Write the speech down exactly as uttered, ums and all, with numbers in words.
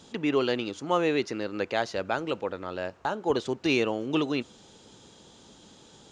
பீரோல நீங்க சும்மாவே வச்சுன்னு இருந்த கேஷை பேங்க்ல போட்டனால பேங்கோட சொத்து ஏறும், உங்களுக்கும்